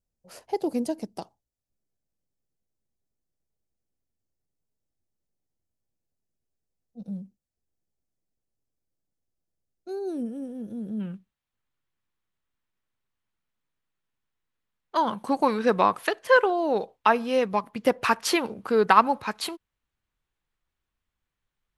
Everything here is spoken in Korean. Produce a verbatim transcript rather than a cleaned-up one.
해도 괜찮겠다. 응, 응. 응, 응, 응, 응, 응. 어, 그거 요새 막 세트로 아예 막 밑에 받침, 그 나무 받침